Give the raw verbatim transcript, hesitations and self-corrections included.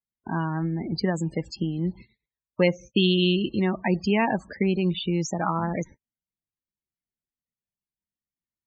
um, in two thousand fifteen with the, you know, idea of creating shoes that are